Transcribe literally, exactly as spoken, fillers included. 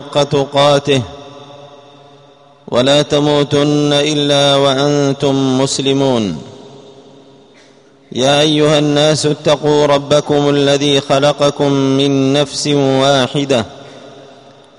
حق تقاته ولا تموتن إلا وأنتم مسلمون. يا أيها الناس اتقوا ربكم الذي خلقكم من نفس واحدة